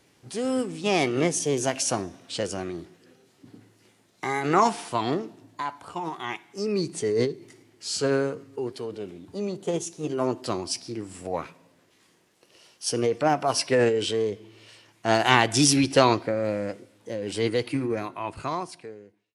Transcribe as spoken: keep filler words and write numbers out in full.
D'où viennent ces accents, chers amis? Un enfant apprend à imiter ce autour de lui, imiter ce qu'il entend, ce qu'il voit. Ce n'est pas parce que j'ai, euh, à dix-huit ans que euh, j'ai vécu en, en France que...